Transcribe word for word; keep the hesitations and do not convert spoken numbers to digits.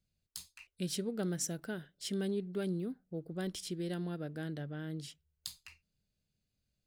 Ekibuga Masaka kimanyiddwa nnyo okuba nti kibeeramu Abaganda bangi.